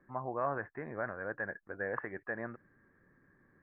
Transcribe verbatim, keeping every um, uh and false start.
más jugados de Steam y bueno, debe tener, debe seguir teniendo